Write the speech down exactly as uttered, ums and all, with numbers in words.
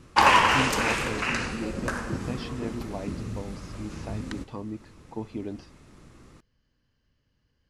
These atoms make up the stationary light bulbs inside the atomic coherent